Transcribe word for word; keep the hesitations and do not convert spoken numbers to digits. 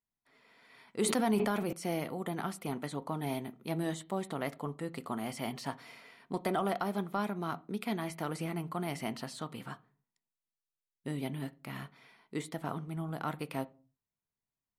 Ystäväni tarvitsee uuden astianpesukoneen ja myös poistoletkun pyykkikoneeseensa, mutta en ole aivan varma, mikä näistä olisi hänen koneeseensa sopiva. Myyjä nyökkää. Ystävä on minulle arkikäyttö.